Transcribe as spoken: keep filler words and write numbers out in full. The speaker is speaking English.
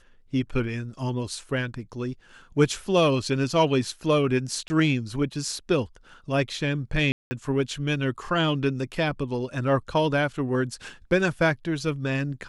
he put in almost frantically, which flows and has always flowed in streams, which is spilt like champagne, and for which men are crowned in the capital and are called afterwards benefactors of mankind.